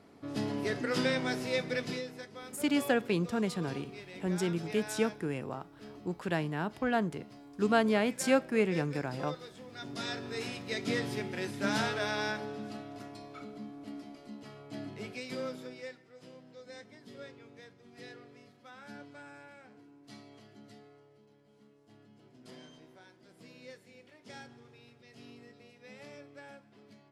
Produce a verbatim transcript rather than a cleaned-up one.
시리설프 인터내셔널이 현재 미국의 지역교회와 우크라이나, 폴란드, 루마니아의 지역교회를 연결하여